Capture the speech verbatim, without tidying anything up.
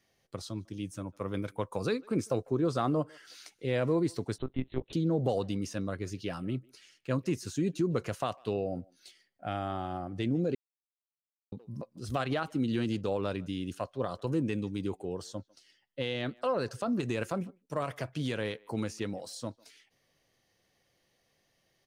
persone utilizzano per vendere qualcosa, e quindi stavo curiosando e avevo visto questo tizio Kino Body, mi sembra che si chiami, che è un tizio su YouTube che ha fatto uh, dei numeri svariati milioni di dollari di, di fatturato vendendo un videocorso. E allora ho detto fammi vedere, fammi provare a capire come si è mosso.